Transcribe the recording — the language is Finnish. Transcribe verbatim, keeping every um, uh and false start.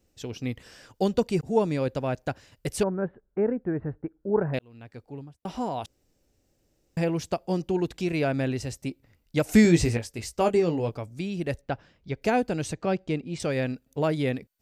niin on toki huomioitava, että, että se on myös erityisesti urheilun näkökulmasta haaste. Urheilusta on tullut kirjaimellisesti ja fyysisesti stadionluokan viihdettä, ja käytännössä kaikkien isojen lajien